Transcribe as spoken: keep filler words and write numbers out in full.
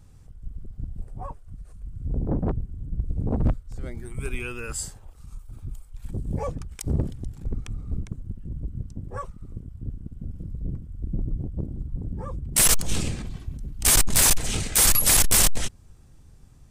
See if I can video this.